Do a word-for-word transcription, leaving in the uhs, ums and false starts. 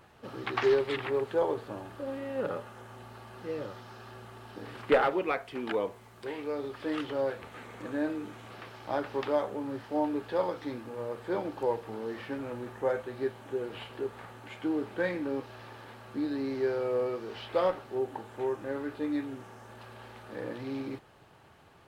The Evansville Telephone. Oh, yeah. Yeah. Yeah, I would like to... Uh, Those are the things I... And then I forgot when we formed the Teleking uh, Film Corporation, and we tried to get uh, St Stuart Payne to be the, uh, the stockbroker for it and everything, and, and he...